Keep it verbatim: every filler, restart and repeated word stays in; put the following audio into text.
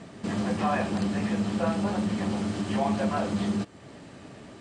The tire and they can stand well together. You want them out?